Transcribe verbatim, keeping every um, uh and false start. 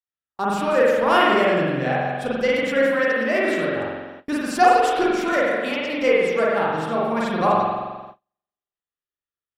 I'm sort of trying to get them to do that so that they can trade for Anthony Davis right now. Because the Celtics could trade for Anthony Davis right now. There's no question about it.